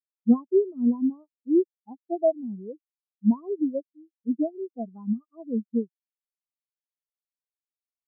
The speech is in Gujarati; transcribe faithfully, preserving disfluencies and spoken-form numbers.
ગ્વાટેમાલામાં વીસ ઓક્ટોબરના રોજ બાળ દિવસની ઉજવણી કરવામાં આવે છે.